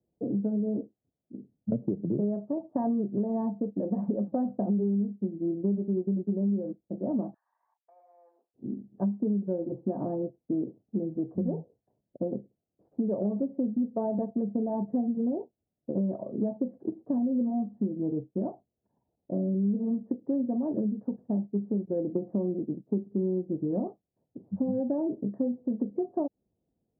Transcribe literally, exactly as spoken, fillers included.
böyle nasıl yapılıyor? Şey yaparsam merak etme, ben yaparsam beğenirsiniz diye. Böyle bir bilemiyoruz tabii ama Akdeniz bölgesine ait bir meze türü. E, şimdi orada şey bir bardak mesela tahine e, yaklaşık üç tane limon suyu gerekiyor. E, limonu sıktığın zaman önce çok sertleşir, böyle beton gibi bir tepkimeye giriyor. Sonradan karıştırdıkça